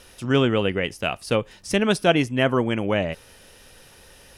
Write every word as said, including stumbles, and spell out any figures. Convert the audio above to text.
It's really, really great stuff. So cinema studies never went away.